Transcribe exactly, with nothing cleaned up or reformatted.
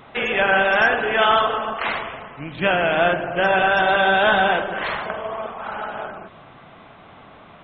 اليوم جدد